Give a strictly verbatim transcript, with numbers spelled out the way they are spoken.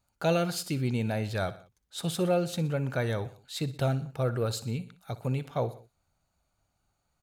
Colours टिभिनि नायजाब ससुराल सिमरन का आव सिद्धांत भारद्वाजनि आखुनि फाव।